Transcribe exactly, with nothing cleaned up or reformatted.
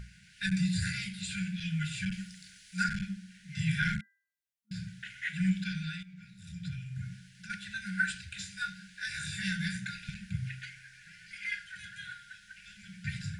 En die vragen die zullen mogen nou, die ruimte. Je moet alleen wel goed lopen, dat je er nou hartstikke snel en ver weg kan lopen.